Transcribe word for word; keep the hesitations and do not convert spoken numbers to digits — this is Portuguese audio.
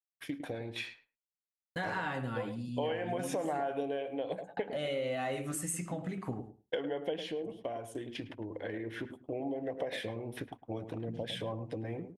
ficante. Ah, não, aí, Ou aí, cê- emocionada, né? Não. é, aí você se complicou. Eu me apaixono fácil, aí tipo, aí eu fico com uma, me apaixono, fico com outra, me apaixono também.